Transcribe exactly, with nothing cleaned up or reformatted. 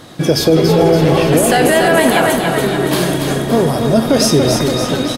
Это особенно ничего. Ну ладно, спасибо.